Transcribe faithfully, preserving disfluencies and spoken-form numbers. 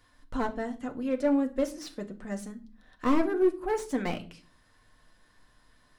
Papa, that we are done with business for the present. I have a request to make."